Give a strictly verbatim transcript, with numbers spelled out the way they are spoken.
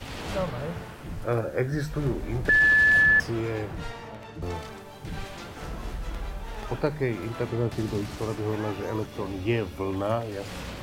Давай. Existujú interpretácie o takej interpretácii, kto hovorila, že elektrón je vlna. Ja